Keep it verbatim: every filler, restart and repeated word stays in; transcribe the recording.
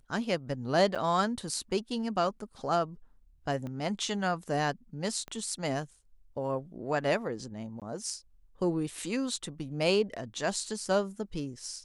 I have been led on to speaking about the club by the mention of that Mister Smith, or whatever his name was, who refused to be made a justice of the peace.